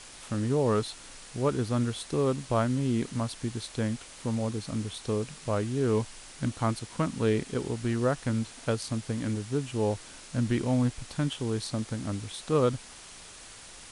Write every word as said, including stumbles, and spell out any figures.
from yours. What is understood by me must be distinct from what is understood by you, and consequently it will be reckoned as something individual and be only potentially something understood,